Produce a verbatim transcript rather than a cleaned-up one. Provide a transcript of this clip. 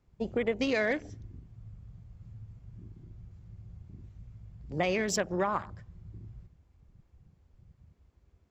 Secret of the Earth, Layers of Rock.